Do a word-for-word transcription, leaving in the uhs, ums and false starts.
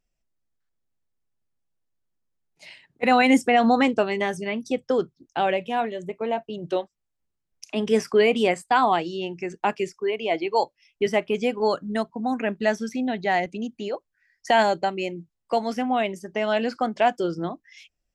Pero bueno, espera un momento, me nace una inquietud. Ahora que hablas de Colapinto, ¿en qué escudería estaba y en qué, a qué escudería llegó? Y o sea, que llegó no como un reemplazo, sino ya definitivo. O sea, también cómo se mueve en este tema de los contratos, ¿no?